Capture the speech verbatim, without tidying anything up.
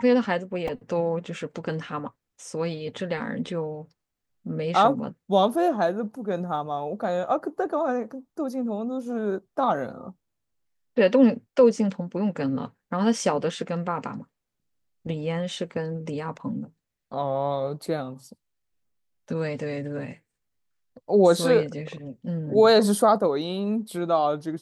别的孩子不也都就是不跟他嘛，所以这俩人就没啊，什么。王菲孩子不跟他吗？我感觉啊，跟但刚才跟窦靖童都是大人啊。对，窦窦靖童不用跟了，然后他小的是跟爸爸嘛，李嫣是跟李亚鹏的。哦，这样子。对对对，我是所以就是我嗯也是刷抖音知道这个